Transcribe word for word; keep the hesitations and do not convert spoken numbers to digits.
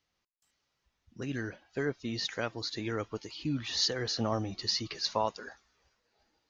Later, Ferafiz travels to Europe with a huge Saracen army to seek his father.